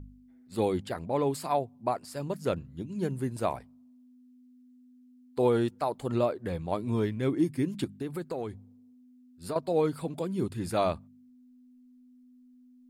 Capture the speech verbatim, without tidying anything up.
Rồi chẳng bao lâu sau, bạn sẽ mất dần những nhân viên giỏi. Tôi tạo thuận lợi để mọi người nêu ý kiến trực tiếp với tôi. Do tôi không có nhiều thì giờ.